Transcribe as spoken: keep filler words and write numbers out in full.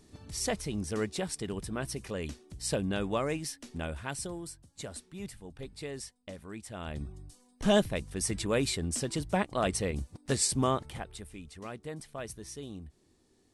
Settings are adjusted automatically, so no worries, no hassles, just beautiful pictures every time. Perfect for situations such as backlighting. The Smart Capture feature identifies the scene